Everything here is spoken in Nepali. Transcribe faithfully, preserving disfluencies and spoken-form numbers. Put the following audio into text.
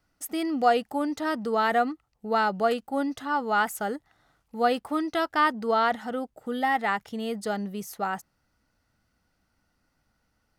त्यस दिन वैकुण्ठ द्वारम् वा वैकुण्ठ वासल, वैकुण्ठका द्वारहरू खुल्ला राखिने जनविश्वास छ।